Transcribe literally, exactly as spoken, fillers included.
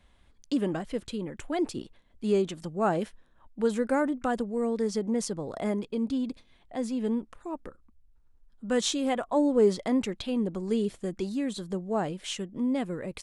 Even by fifteen or twenty, the age of the wife was regarded by the world as admissible and, indeed, as even proper. But she had always entertained the belief that the years of the wife should never exceed